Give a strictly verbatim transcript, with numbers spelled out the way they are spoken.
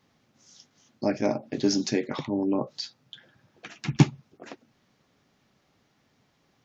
like that. It doesn't take a whole lot.